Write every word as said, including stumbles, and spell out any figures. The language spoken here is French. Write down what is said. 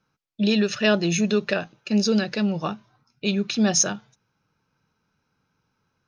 Il est le frère des judokas Kenzo Nakamura et Yuki Masa.